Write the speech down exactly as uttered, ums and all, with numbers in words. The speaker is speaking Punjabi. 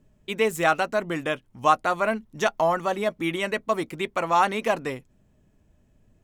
ਇਹਦੇ ਜ਼ਿਆਦਾਤਰ ਬਿਲਡਰ ਵਾਤਾਵਰਣ ਜਾਂ ਆਉਣ ਵਾਲੀਆਂ ਪੀੜ੍ਹੀਆਂ ਦੇ ਭਵਿੱਖ ਦੀ ਪਰਵਾਹ ਨਹੀਂ ਕਰਦੇ।